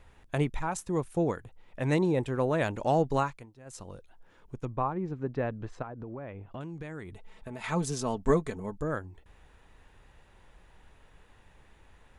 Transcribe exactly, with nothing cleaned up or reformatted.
And he passed through a ford, and then he entered a land all black and desolate, with the bodies of the dead beside the way, unburied, and the houses all broken or burned.